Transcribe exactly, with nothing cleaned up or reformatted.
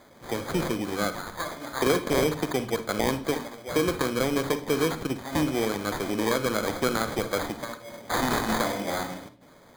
con su seguridad. Creo que este comportamiento solo tendrá un efecto destructivo en la seguridad de la región Asia-Pacífico.